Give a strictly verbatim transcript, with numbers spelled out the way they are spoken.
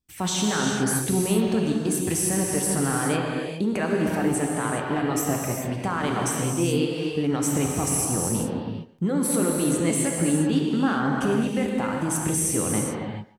affascinante strumento di espressione personale in grado di far risaltare la nostra creatività, le nostre idee, le nostre passioni. Non solo business quindi, ma anche libertà di espressione.